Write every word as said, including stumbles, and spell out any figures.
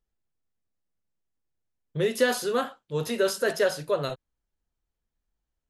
没加时吗？我记得是在加时灌篮。